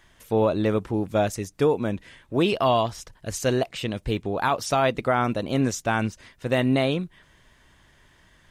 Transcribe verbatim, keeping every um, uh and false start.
for Liverpool versus Dortmund. We asked a selection of people outside the ground and in the stands for their name